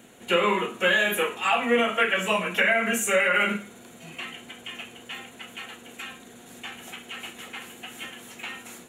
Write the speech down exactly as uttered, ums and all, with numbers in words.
Go to bed, so I'm gonna think of something can be said.